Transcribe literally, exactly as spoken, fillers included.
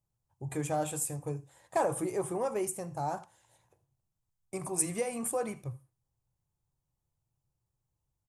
O que eu já acho assim uma coisa. Cara, eu fui, eu fui uma vez tentar, inclusive aí em Floripa.